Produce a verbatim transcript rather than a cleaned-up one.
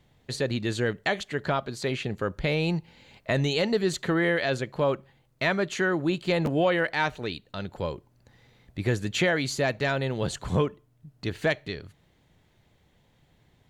said he deserved extra compensation for pain and the end of his career as a, quote, amateur weekend warrior athlete, unquote, because the chair he sat down in was, quote, defective.